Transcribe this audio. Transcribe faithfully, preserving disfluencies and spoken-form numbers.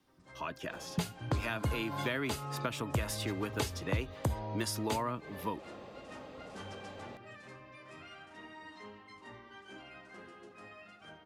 podcast. We have a very special guest here with us today, Miss Laura Vogt.